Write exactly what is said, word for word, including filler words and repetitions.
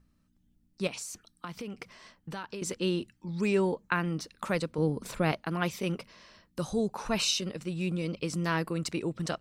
Yes, I think that is a real and credible threat. And I think the whole question of the union is now going to be opened up